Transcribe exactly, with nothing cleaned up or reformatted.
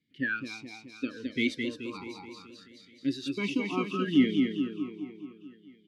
cast that are baseball. As a special offer to you,